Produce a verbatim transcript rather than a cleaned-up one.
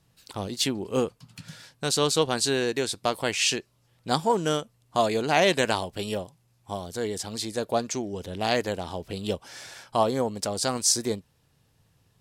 好，一七五二，那时候收盘是六十八块四。然后呢，好，有 Line 的好朋友，好，这也长期在关注我的 Line 的好朋友，好，因为我们早上十点